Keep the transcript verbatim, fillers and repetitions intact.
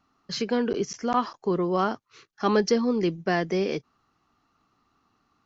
ރަށިގަނޑު އިސްލާޙު ކުރުވައި ހަމަޖެހުން ލިއްބައިދޭ އެއްޗެއް